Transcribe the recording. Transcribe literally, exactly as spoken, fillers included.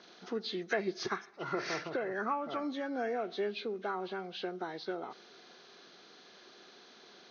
腹肌备战。对，然后中间呢也有接触到像深白色老